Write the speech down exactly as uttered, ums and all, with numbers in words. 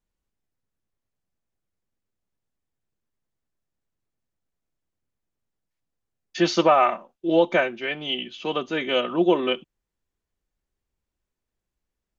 其实吧，我感觉你说的这个，如果轮